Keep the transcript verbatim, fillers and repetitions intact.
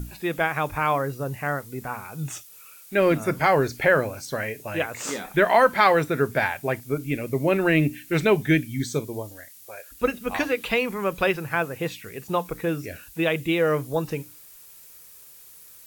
about how power is inherently bad. No, it's um, the power is perilous, right? Like, yes. Yeah. There are powers that are bad. Like, the you know, the One Ring, there's no good use of the One Ring. But but it's because um, it came from a place and has a history. It's not because yeah. the idea of wanting...